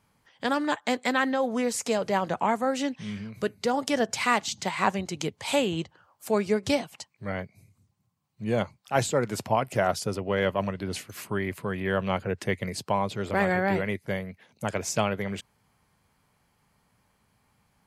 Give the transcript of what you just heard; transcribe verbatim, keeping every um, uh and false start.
And I'm not, and, and I know we're scaled down to our version, mm-hmm. but don't get attached to having to get paid for your gift. Right. Yeah. I started this podcast as a way of, I'm going to do this for free for a year. I'm not going to take any sponsors. I'm right, not going right, to do right. anything. I'm not going to sell anything. I'm just